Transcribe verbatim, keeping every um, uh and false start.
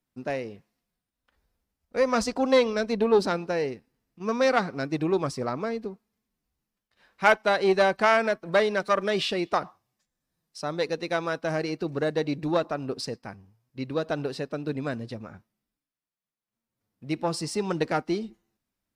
santai. Eh masih kuning, nanti dulu santai. Memerah, nanti dulu masih lama itu. Hatta idza kanat baina qarnai syaitan. Sampai ketika matahari itu berada di dua tanduk setan. Di dua tanduk setan itu di mana jamaah? Di posisi mendekati